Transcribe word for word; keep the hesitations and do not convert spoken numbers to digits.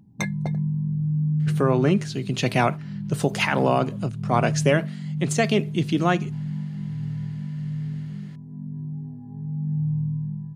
referral link so you can check out the full catalog of products there. And second, if you'd like